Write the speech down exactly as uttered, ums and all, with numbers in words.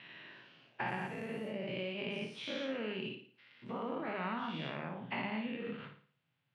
Uh, it's truly move around, you know, and you